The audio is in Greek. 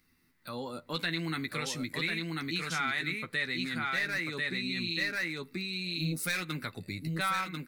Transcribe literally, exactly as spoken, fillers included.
Όταν ήμουν μικρός ή μικρή, είχα έναν πατέρα ή μια μητέρα, οι οποίοι μου φέρονταν κακοποιητικά,